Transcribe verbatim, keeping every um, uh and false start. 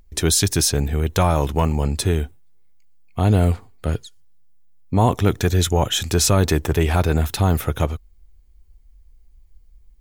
to a citizen who had dialed one one two. I know, but... Mark looked at his watch and decided that he had enough time for a cup of...